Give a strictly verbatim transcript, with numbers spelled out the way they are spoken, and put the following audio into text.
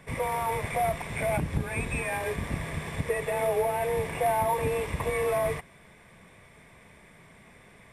one Charlie Kilo.